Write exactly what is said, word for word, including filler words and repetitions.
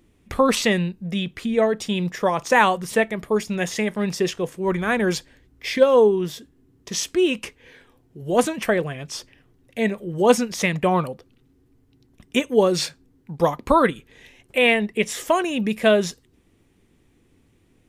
person the P R team trots out, the second person the San Francisco forty-niners chose to speak, wasn't Trey Lance and wasn't Sam Darnold. It was Brock Purdy. And it's funny because